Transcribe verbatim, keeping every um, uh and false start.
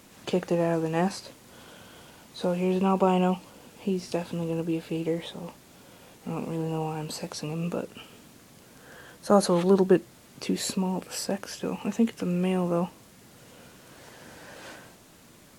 kicked it out of the nest. So here's an albino. He's definitely going to be a feeder, so I don't really know why I'm sexing him, but it's also a little bit too small to sex still. I think it's a male though.